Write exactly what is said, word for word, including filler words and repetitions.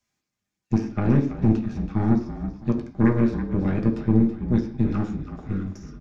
His life and his past had always provided him with enough clothes.